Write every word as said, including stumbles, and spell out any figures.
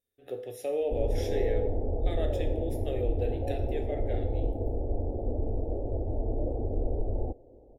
Go pocałował w szyję, a raczej musnął ją delikatnie wargami.